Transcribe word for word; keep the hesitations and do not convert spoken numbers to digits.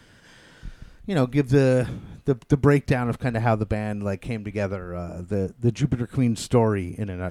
you know, give the the, the breakdown of kind of how the band like came together, uh, the the Jupiter Queen story in a